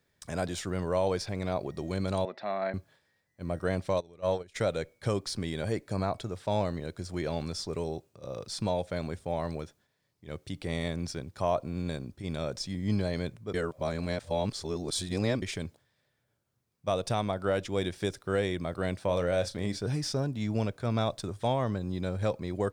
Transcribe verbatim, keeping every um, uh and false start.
And I just remember always hanging out with the women all the time. And my grandfather would always try to coax me, you know, hey, come out to the farm, you know, because we own this little uh, small family farm with, you know, pecans and cotton and peanuts, you, you name it. But by my farm, so little ambition. By the time I graduated fifth grade, my grandfather asked me, he said, hey, son, do you want to come out to the farm and, you know, help me work